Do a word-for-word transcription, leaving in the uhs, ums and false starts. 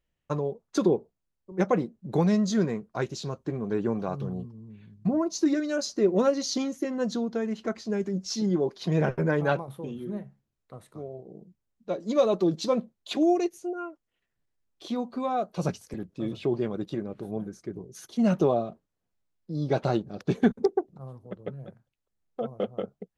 あの、ちょっと、やっぱりごねん、じゅうねん空いてしまってるので、読んだ後に。もう一度読み直して、同じ新鮮な状態で比較しないといちいを決められないなっていう。ね、確かに。だ今だと一番強烈な記憶は田崎つけるっていう表現はできるなと思うんですけど、好きなとは言い難いなっていう。なるほどね。はいはい